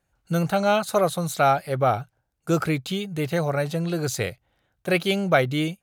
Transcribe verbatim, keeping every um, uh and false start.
नोंथाङा सरासनस्रा एबा गोख्रैथि दैथायहरनायजों लोगोसे ट्रेकिं बायदि